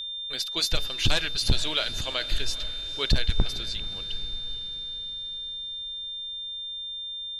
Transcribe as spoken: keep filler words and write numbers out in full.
Ist Gustav vom Scheitel bis zur Sohle ein frommer Christ, urteilte Pastor Sigmund.